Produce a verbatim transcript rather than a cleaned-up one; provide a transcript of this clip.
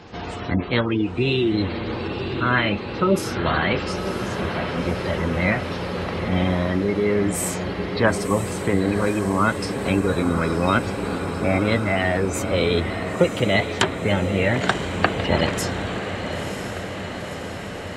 an L E D high post light. Let's see if I can get that in there. And it is adjustable, spin any way you want, angle it any way you want. And it has a quick connect down here. Look at it.